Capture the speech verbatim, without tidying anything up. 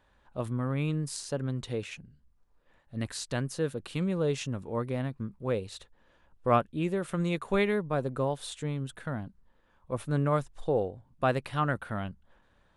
of marine sedimentation, an extensive accumulation of organic waste brought either from the equator by the Gulf Stream's current or from the North Pole by the countercurrent